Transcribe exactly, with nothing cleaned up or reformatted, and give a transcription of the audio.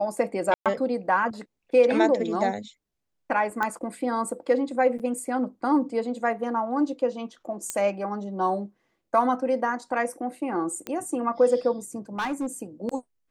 Com certeza. A maturidade, querendo a maturidade. ou não, traz mais confiança, porque a gente vai vivenciando tanto e a gente vai vendo aonde que a gente consegue, aonde não. Então, a maturidade traz confiança. E, assim, uma coisa que eu me sinto mais insegura